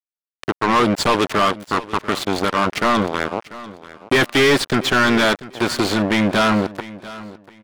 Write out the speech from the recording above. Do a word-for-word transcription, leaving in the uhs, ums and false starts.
to promote and sell the drug for purposes that aren't shown on the label. The F D A is concerned that this isn't being done with the